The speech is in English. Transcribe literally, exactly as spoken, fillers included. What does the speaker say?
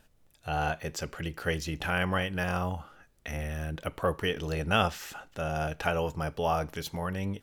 Uh, it's a pretty crazy time right now, and appropriately enough, the title of my blog this morning